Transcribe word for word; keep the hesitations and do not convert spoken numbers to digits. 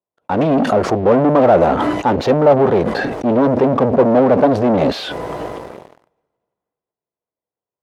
A mi el futbol no m'agrada, em sembla avorrit i no entenc com pot moure tants diners.